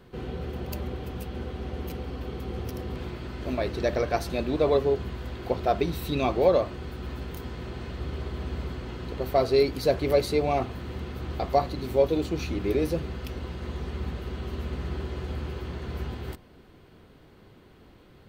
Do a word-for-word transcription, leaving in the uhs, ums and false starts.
Toma aí, tirar aquela casquinha dura. Agora eu vou cortar bem fino agora, ó. Então, pra fazer isso aqui vai ser uma a parte de volta do sushi, beleza?